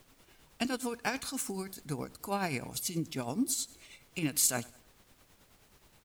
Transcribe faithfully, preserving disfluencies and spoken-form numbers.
En dat wordt uitgevoerd door het Choir of Saint John's in het stadje